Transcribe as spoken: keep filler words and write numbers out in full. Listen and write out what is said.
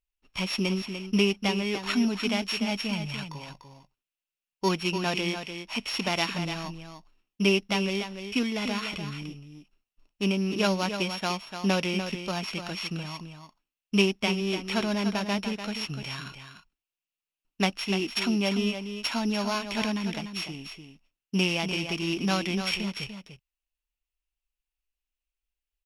다시는 네 땅을 황무지라 칭하지 아니하고 오직 너를 헵시바라 하며 네 땅을 뷸라라 하리니 이는 여호와께서 너를 기뻐하실 것이며 네 땅이 결혼한 바가 될 것입니다. 마치 청년이 처녀와 결혼한 같이 네 아들들이 너를 취하겠다.